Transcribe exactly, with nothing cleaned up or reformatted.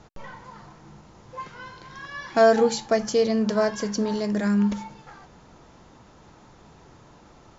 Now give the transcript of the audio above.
русь потерин двадцать миллиграмм